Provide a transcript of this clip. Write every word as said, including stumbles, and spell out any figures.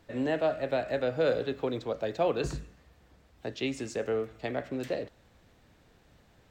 never, ever, ever heard, according to what they told us, that Jesus ever came back from the dead.